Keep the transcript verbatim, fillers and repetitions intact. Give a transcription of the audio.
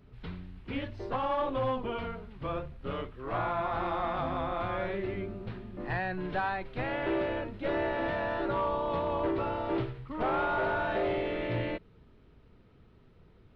It's all over but the crying, and I can't get over crying.